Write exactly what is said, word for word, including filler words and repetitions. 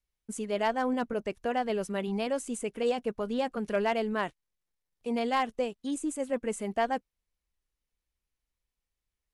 considerada una protectora de los marineros y se creía que podía controlar el mar. En el arte, Isis es representada